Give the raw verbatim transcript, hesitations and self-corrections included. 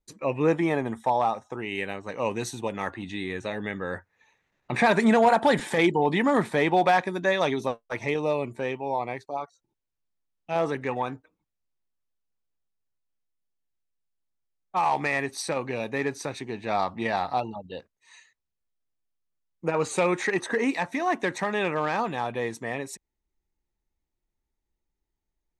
Oblivion and then Fallout three, and I was like, oh, this is what an R P G is. I remember. I'm trying to think. You know what? I played Fable. Do you remember Fable back in the day? Like it was like, like Halo and Fable on Xbox. That was a good one. Oh man, it's so good. They did such a good job. Yeah, I loved it. That was so true. It's great. I feel like they're turning it around nowadays, man. It's